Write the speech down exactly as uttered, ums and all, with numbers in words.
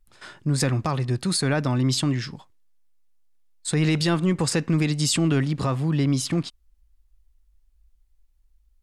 Nous allons parler de tout cela dans l'émission du jour. Soyez les bienvenus pour cette nouvelle édition de Libre à vous, l'émission qui